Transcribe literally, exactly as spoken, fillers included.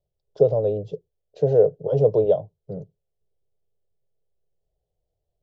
折腾了一宿，就是完全不一样。嗯。